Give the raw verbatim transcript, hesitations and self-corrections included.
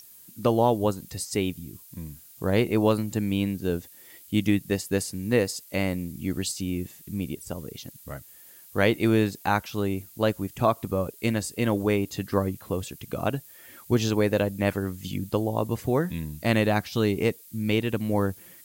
the law wasn't to save you, mm. right? It wasn't a means of you do this, this, and this, and you receive immediate salvation. Right. Right? It was actually, like we've talked about, in a, in a way to draw you closer to God, which is a way that I'd never viewed the law before. Mm. And it actually, it made it a more